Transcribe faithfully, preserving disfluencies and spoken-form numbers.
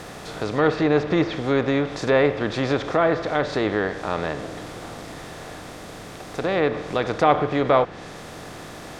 His mercy and His peace be with you today through Jesus Christ, our Savior. Amen. Today I'd like to talk with you about